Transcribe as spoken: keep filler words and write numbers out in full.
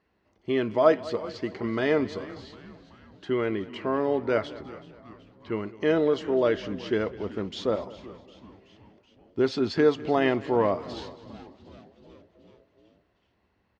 He invites us, he commands us to an eternal destiny, to an endless relationship with himself. This is his plan for us.